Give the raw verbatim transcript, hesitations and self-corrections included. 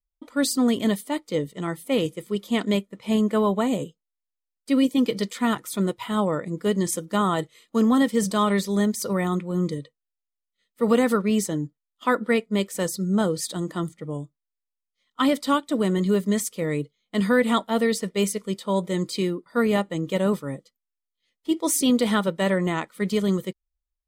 personally ineffective in our faith if we can't make the pain go away? Do we think it detracts from the power and goodness of God when one of his daughters limps around wounded? For whatever reason, heartbreak makes us most uncomfortable. I have talked to women who have miscarried and heard how others have basically told them to hurry up and get over it. People seem to have a better knack for dealing with